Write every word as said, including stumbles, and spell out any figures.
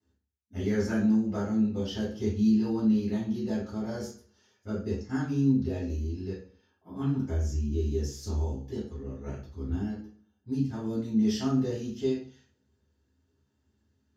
اگر ظن بر آن باشد که حیله و نیرنگی در کار است و به همین دلیل آن قضیه صادق را رد کند، می توانی نشان دهی که